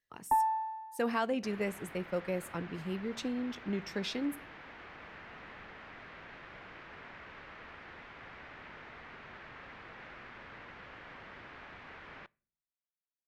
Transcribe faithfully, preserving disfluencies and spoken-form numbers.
So how they do this is they focus on behavior change, nutrition,